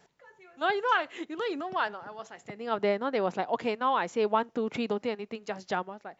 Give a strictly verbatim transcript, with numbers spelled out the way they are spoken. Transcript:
no you know I you know you know what or not I was like standing up there you know they was like okay now I say one two three don't think anything just jump I was like